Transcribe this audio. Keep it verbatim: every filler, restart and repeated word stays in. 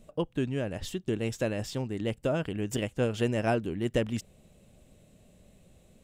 obtenu à la suite de l'installation des lecteurs et le directeur général de l'établissement